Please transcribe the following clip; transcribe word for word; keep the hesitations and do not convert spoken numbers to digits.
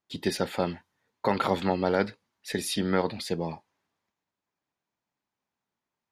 quitter sa femme, quand gravement malade, celle-ci meurt dans ses bras.